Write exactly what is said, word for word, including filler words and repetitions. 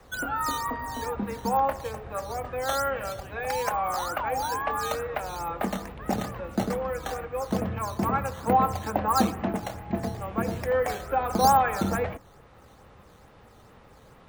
You'll see bulletins of what there, and they are basically, uh, the store is going to be open until nine o'clock tonight. So make sure you stop by and make